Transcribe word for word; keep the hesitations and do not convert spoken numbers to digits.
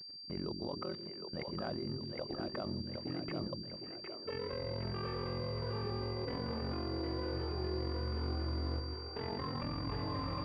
Niluwagan na ikinalin ng wikang Pilipino.